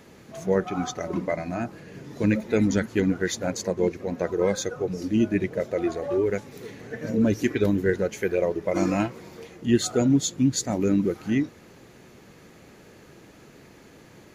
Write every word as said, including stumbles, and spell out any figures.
forte no estado do Paraná. Conectamos aqui a Universidade Estadual de Ponta Grossa como líder e catalisadora, uma equipe da Universidade Federal do Paraná, e estamos instalando aqui